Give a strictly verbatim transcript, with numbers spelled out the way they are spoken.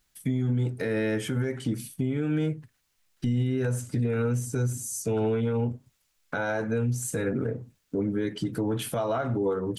Filme, é, deixa eu ver aqui. Filme que as crianças sonham. Adam Sandler. Vamos ver aqui que eu vou te falar agora.